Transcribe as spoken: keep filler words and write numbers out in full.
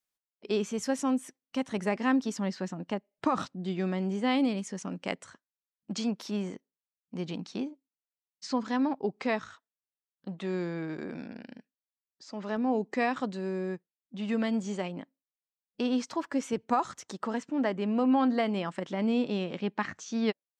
Et ces soixante-quatre hexagrammes qui sont les soixante-quatre portes du Human Design et les soixante-quatre Gene Keys des Gene Keys sont vraiment au cœur de sont vraiment au cœur de du Human Design. Et il se trouve que ces portes qui correspondent à des moments de l'année, en fait, l'année est répartie